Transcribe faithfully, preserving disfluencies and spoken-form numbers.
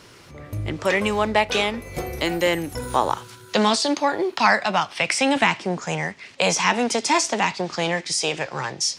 and put a new one back in, and then voila. The most important part about fixing a vacuum cleaner is having to test the vacuum cleaner to see if it runs.